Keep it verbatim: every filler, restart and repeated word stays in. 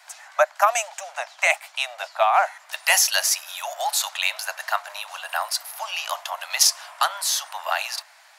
But coming to the tech in the car, the Tesla C E O also claims that the company will announce fully autonomous, unsupervised